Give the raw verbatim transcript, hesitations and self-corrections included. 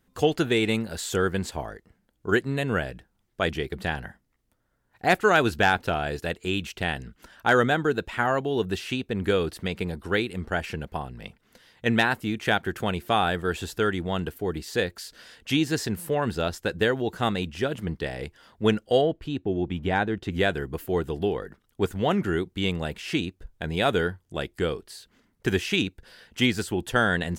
Cultivating a Servant's Heart, written and read by Jacob Tanner. After I was baptized at age ten, I remember the parable of the sheep and goats making a great impression upon me. In Matthew chapter twenty-five, verses thirty-one to forty-six, Jesus informs us that there will come a judgment day when all people will be gathered together before the Lord, with one group being like sheep and the other like goats. To the sheep, Jesus will turn and